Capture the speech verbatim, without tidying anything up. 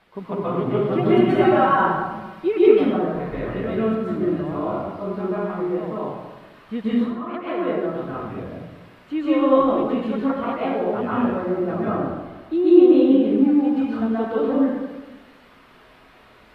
제가 이렇게 말했어요. 이런 측면에서 성장하기 위해서 지금 다 빼고 지금 우리 기술 다 빼고 나는 뭐냐면 이미 육육이 전라도를